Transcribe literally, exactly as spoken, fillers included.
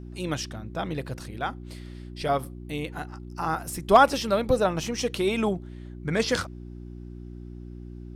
עם משכנתה מלכתחילה. עכשיו, הסיטואציה שמדברים פה זה על אנשים שכאילו במשך